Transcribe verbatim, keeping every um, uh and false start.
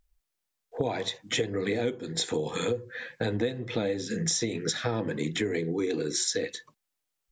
White generally opens for her and then plays and sings harmony during Wheeler's set.